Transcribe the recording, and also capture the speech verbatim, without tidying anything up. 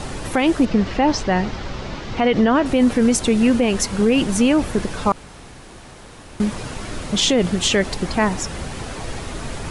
frankly confess that, had it not been for Mister Ewbank's great zeal for the cause, I should have shirked the task.